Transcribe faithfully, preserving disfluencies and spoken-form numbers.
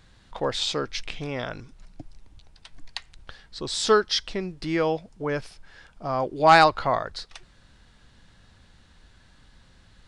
of course, search can. So search can deal with uh, wildcards.